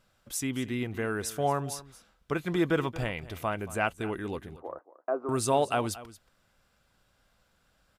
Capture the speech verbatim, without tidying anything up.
C B D in various forms, but it can be a bit of a pain to find exactly what you're looking for. As a result, I was